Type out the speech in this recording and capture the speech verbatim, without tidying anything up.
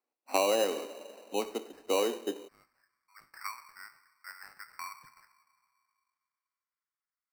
However, most of the stories that